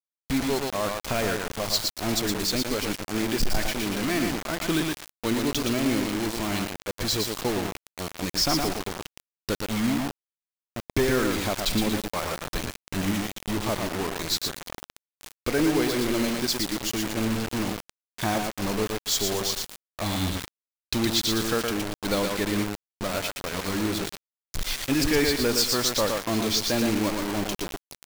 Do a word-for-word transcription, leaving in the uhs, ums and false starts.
people are tired of us answering the same question, and it is actually in the menu. Actually, when you go to the menu, you will find a piece of code, uh, an example code, that you barely have to modify that thing, and you, you have it working script. But anyways, I'm going to make this video so you can, you know, have another source um, to which to refer to without getting bashed by other users. In this case, let's first start understanding what we want to do.